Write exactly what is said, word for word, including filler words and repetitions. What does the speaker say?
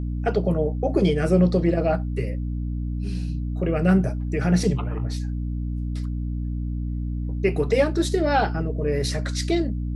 あとこの奥に謎の扉があって、これは何だっていう話にもなりました。で、ご提案としては、あのこれ、借地権